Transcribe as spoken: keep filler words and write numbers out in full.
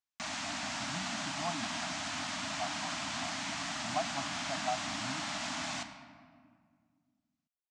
You might want to check out the